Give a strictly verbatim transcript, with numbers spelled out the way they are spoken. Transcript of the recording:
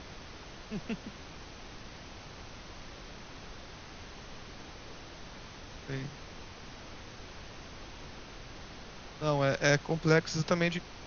Sim. Não, é, é complexo também de